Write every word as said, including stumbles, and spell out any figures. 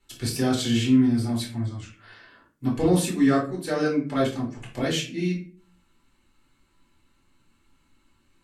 спестяваш режими, не знам си какво не знам. Напълно си го яко, цял ден правиш там каквото правиш и